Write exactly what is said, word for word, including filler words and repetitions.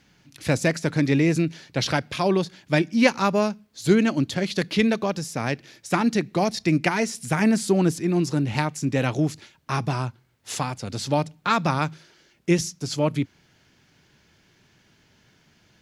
Vers sechs, da könnt ihr lesen, da schreibt Paulus, weil ihr aber Söhne und Töchter, Kinder Gottes seid, sandte Gott den Geist seines Sohnes in unseren Herzen, der da ruft, Abba, Vater. Das Wort Abba ist das Wort wie